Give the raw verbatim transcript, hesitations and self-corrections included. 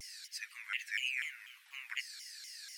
se convirtió en un